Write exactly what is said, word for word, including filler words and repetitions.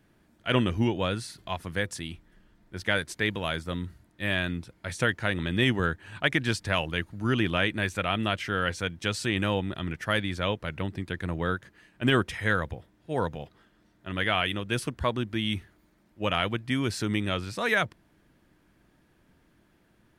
I don't know who it was off of Etsy, this guy that stabilized them. And I started cutting them, and they were, I could just tell, they're really light. And I said, I'm not sure. I said, just so you know, I'm, I'm going to try these out, but I don't think they're going to work. And they were terrible, horrible. And I'm like, ah, oh, you know, this would probably be what I would do, assuming I was just, oh, yeah.